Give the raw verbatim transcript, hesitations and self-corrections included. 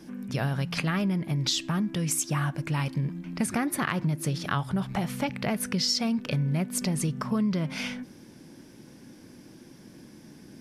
die eure Kleinen entspannt durchs Jahr begleiten. Das Ganze eignet sich auch noch perfekt als Geschenk in letzter Sekunde,